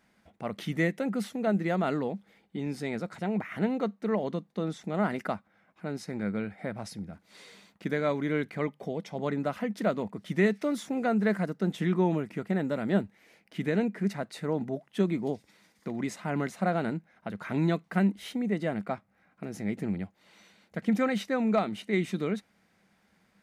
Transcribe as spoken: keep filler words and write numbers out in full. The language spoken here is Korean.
바로 기대했던 그 순간들이야말로 인생에서 가장 많은 것들을 얻었던 순간은 아닐까 하는 생각을 해봤습니다. 기대가 우리를 결코 저버린다 할지라도 그 기대했던 순간들에 가졌던 즐거움을 기억해낸다면 기대는 그 자체로 목적이고 또 우리 삶을 살아가는 아주 강력한 힘이 되지 않을까 하는 생각이 드는군요. 자, 김태원의 시대음감, 시대 이슈들